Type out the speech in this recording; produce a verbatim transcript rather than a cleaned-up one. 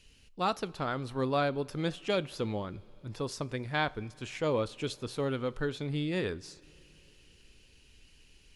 Lots of times we're liable to misjudge someone until something happens to show us just the sort of a person he is.